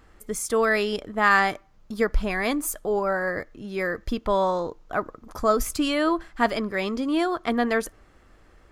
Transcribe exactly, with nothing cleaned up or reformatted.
The story that your parents or your people close to you have ingrained in you. And then there's